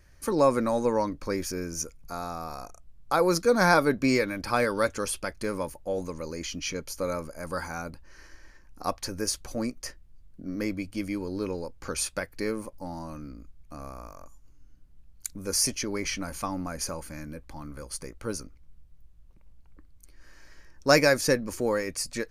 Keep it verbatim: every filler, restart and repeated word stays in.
For Love in All the Wrong Places, uh, I was going to have it be an entire retrospective of all the relationships that I've ever had up to this point. Maybe give you a little perspective on uh, the situation I found myself in at Pondville State Prison. Like I've said before, it's just,